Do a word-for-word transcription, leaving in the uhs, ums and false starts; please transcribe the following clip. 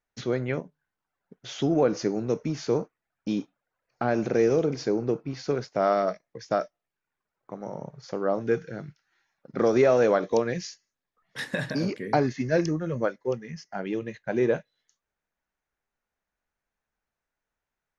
sueño, subo al segundo piso y alrededor del segundo piso está, está como surrounded, em, rodeado de balcones. Y Ok. al final de uno de los balcones había una escalera